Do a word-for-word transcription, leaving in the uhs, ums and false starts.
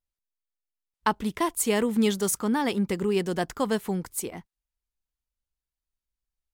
Aplikacja również doskonale integruje dodatkowe funkcje.